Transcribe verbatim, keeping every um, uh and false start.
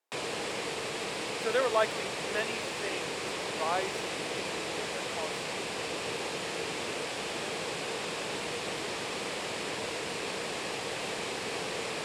So there were likely many things rising in the conflict.